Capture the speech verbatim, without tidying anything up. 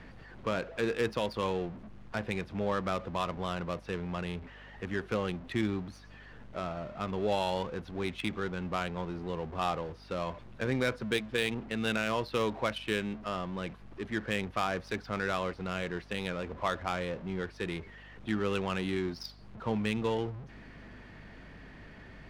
But it's also, I think it's more about the bottom line, about saving money. If you're filling tubes uh, on the wall, it's way cheaper than buying all these little bottles. So I think that's a big thing. And then I also question, um, like, if you're paying five, six hundred dollars a night or staying at like a Park Hyatt in New York City, do you really want to use commingle